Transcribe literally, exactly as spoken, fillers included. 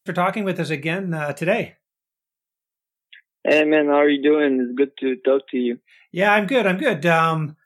for talking with us again uh, today. Hey, man, how are you doing? It's good to talk to you. Yeah, I'm good. I'm good. Um,